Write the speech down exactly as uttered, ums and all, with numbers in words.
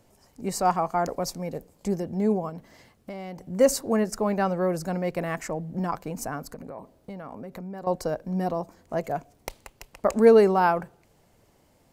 You saw how hard it was for me to do the new one. And this, when it's going down the road, is going to make an actual knocking sound. It's going to go, you know, make a metal to metal, like a, but really loud.